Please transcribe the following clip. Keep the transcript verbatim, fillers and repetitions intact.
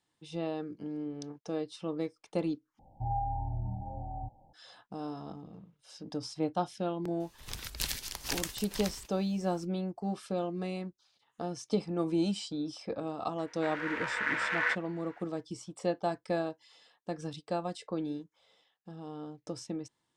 že mm, to je člověk, který uh, do světa filmu určitě stojí za zmínku filmy uh, z těch novějších, uh, ale to já budu už, už na přelomu roku dva tisíce, tak, uh, tak Zaříkávač koní. Uh, to si myslím.